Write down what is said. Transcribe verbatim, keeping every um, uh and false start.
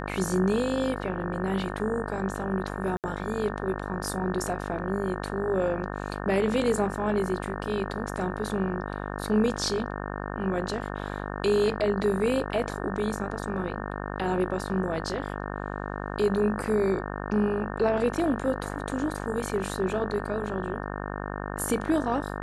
cuisiner, faire le ménage et tout. Comme ça, on lui trouvait un mari, elle pouvait prendre soin de sa famille et tout. Euh, bah, élever les enfants, les éduquer et tout. C'était un peu son, son métier, on va dire. Et elle devait être obéissante à son mari. Elle n'avait pas son mot à dire. Et donc, euh, on, la vérité, on peut tr- toujours trouver ce, ce genre de cas aujourd'hui. C'est plus rare,